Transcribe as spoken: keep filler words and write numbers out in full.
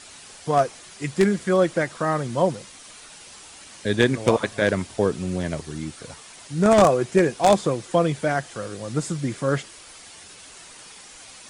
but it didn't feel like that crowning moment. It didn't feel like that important win over Yuka. No, it didn't. Also, funny fact for everyone, this is the first